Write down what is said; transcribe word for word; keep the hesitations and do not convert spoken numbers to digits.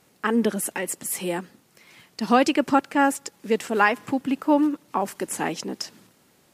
anderes als bisher. Der heutige Podcast wird vor Live-Publikum aufgezeichnet.